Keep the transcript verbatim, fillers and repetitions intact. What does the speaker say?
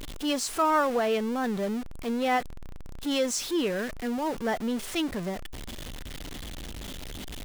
He is far away in London, and yet he is here and won't let me think of it.